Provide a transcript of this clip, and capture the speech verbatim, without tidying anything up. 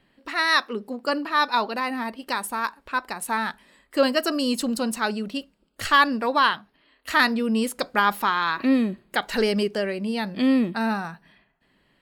ภาพหรือ Google ภาพเอาก็ได้นะคะที่กาซาภาพกาซาคือมันก็จะมีชุมชนชาวยิวที่ขั้นระหว่างคานยูนิสกับราฟากับทะเลเมดิเตอร์เรเนียนอ่า